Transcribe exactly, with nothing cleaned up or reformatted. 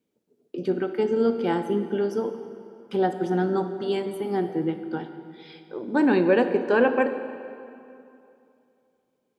Yo creo que eso es lo que hace incluso que las personas no piensen antes de actuar. Bueno, y verdad que toda la parte